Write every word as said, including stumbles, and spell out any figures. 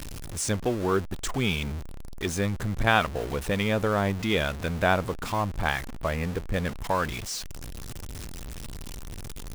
The simple word between is incompatible with any other idea than that of a compact by independent parties.